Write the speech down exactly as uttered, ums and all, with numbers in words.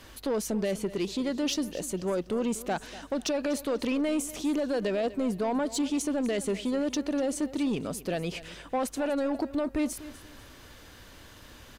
sto osamdeset tri hiljade šezdeset dva turista, od čega je sto trinaest hiljada devetnaest domaćih i sedamdeset hiljada četrdeset tri inostranih. Ostvareno je ukupno petsto